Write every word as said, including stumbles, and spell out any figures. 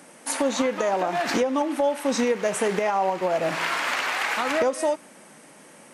Fugir dela. E eu não vou fugir dessa ideal agora. Eu sou